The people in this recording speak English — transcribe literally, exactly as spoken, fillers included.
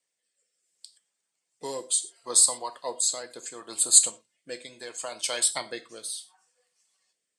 Burghs were somewhat outside the feudal system, making their franchise ambiguous.